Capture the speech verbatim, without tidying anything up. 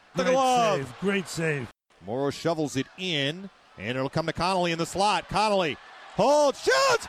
The great glove. Save. Great save. Morrow shovels it in, and it'll come to Connolly in the slot. Connolly holds, shoots,